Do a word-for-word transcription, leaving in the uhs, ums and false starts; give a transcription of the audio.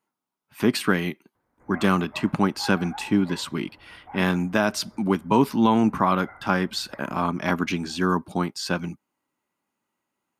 Fixed rate, we're down to two point seven two this week, and that's with both loan product types um, averaging zero point seven